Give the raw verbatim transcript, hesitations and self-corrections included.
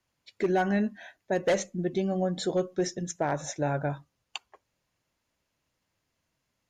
gelangen bei besten Bedingungen zurück bis ins Basislager.